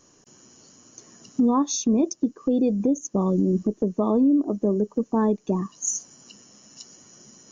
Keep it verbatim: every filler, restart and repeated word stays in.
Loschmidt equated this volume with the volume of the liquefied gas.